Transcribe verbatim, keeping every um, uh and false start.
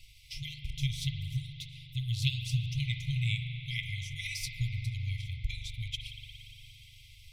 Trump to subvert the results of the twenty twenty White House race, according to the Washington Post, which